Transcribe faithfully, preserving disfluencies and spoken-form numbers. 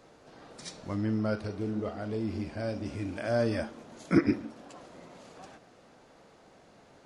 ومما تدل عليه هذه الآية